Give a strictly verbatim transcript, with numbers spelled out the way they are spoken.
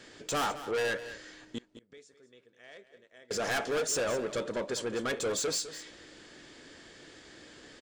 top, where you, you basically make an egg, and the egg is a haploid cell. We talked about this with the mitosis.